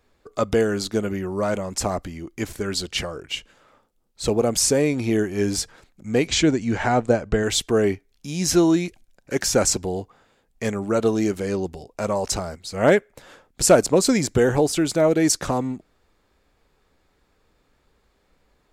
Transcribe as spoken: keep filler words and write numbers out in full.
a bear is going to be right on top of you if there's a charge. So what I'm saying here is make sure that you have that bear spray easily accessible and readily available at all times, all right? Besides, most of these bear holsters nowadays come